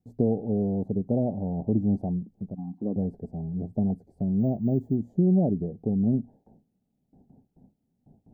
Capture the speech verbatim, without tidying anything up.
と、それから堀潤さん、それから津田大輔さん、安田夏樹さんが毎週週替わりで当面